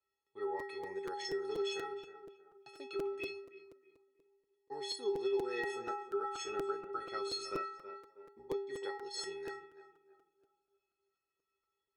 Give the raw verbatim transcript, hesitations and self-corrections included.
We were walking in the direction of the ocean. I think it would be. We're still a little way from that direction of red brick houses that, but you've doubtless seen them.